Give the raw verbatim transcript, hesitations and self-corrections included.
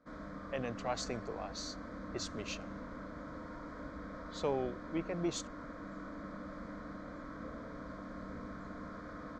and entrusting to us His mission. So we can be